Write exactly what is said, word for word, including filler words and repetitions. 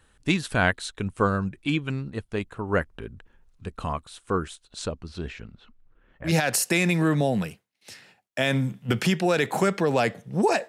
These facts confirmed, even if they corrected, Lecoq's first suppositions. We had standing room only. And the people at Equip were like, what?